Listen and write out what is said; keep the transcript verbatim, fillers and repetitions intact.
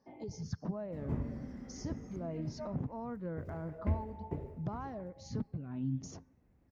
is square. Supplies of order are called Baer supplines.